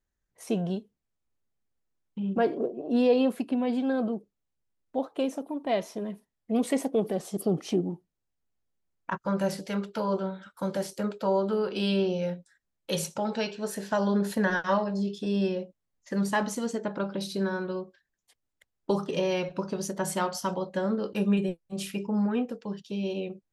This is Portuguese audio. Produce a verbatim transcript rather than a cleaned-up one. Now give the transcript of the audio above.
seguir. Sim. Mas e aí eu fico imaginando por que isso acontece, né? Não sei se acontece contigo. Acontece o tempo todo, acontece o tempo todo, e esse ponto aí que você falou no final, de que você não sabe se você está procrastinando porque, é, porque você está se auto-sabotando, eu me identifico muito, porque